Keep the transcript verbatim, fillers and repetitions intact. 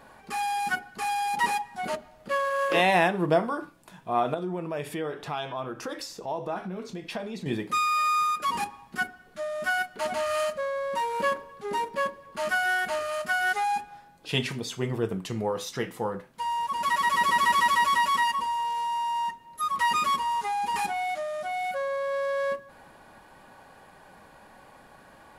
And remember, uh, another one of my favorite time-honored tricks, all black notes make Chinese music. Change from a swing rhythm to more straightforward.